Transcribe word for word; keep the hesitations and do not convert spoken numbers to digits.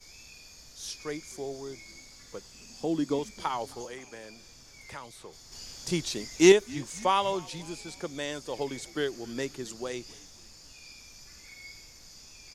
straightforward, but Holy Ghost powerful, amen, counsel, teaching. If you follow Jesus' commands, the Holy Spirit will make his way